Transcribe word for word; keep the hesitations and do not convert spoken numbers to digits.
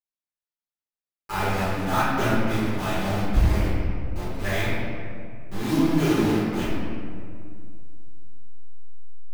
I am not done being my own pain, okay? You do.